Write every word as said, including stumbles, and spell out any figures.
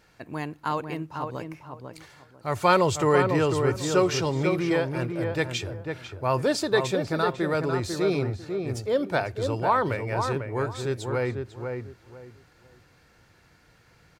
when out when in public. Out in public. Our final story, Our final deals, story with deals social with media, social media and addiction. And addiction. While this addiction While this cannot addiction be readily, cannot be readily seen, seen, its impact, its is, impact alarming is alarming as it works its, its way, way